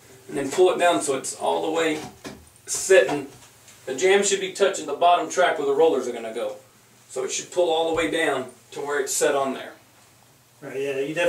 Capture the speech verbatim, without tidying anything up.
and then pull it down so it's all the way sitting. The jam should be touching the bottom track where the rollers are going to go. So it should pull all the way down to where it's set on there. Right, yeah, you definitely